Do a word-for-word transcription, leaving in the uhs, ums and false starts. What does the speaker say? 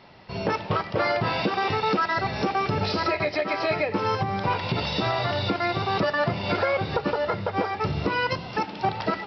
Shake it, shake it, shake it.